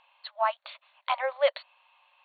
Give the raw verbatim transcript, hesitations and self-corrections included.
white, and her lips